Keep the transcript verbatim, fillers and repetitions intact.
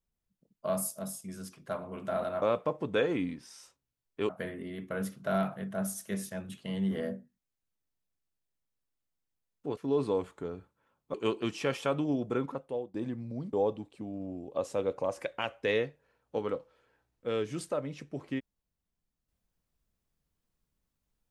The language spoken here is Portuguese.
as, as cinzas que estavam grudadas na, Ah, papo dez. na Eu, pele dele. Parece que tá, ele tá se esquecendo de quem ele é. pô, filosófica. Eu, eu tinha achado o branco atual dele muito melhor do que o, a saga clássica, até. Ou melhor, ah, justamente porque